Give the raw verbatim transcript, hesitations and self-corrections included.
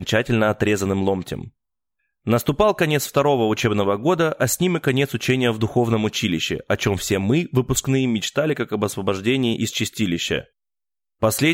тщательно отрезанным ломтем. Наступал конец второго учебного года, а с ним и конец учения в духовном училище, о чем все мы, выпускные, мечтали как об освобождении из чистилища. Последний